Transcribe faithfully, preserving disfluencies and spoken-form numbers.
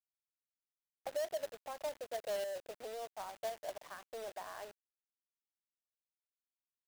I feel like the podcast is like a continual process of packing a bag